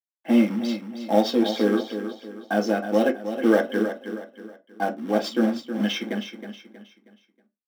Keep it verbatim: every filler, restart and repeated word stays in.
Hames also served as athletic director at Western Michigan.